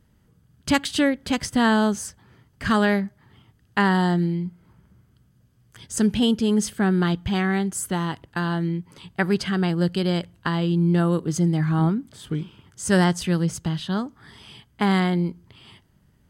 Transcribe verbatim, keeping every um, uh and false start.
texture, textiles, color, um, some paintings from my parents that um, every time I look at it, I know it was in their home. Sweet. So that's really special. And